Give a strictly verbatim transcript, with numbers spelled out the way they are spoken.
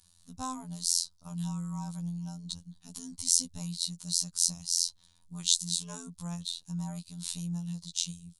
The Baroness, on her arrival in London, had anticipated the success which this low-bred American female had achieved.